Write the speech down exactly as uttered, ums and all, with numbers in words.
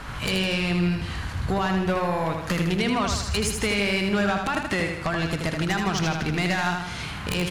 Eh, cuando terminemos esta nueva parte con la que terminamos la primera eh,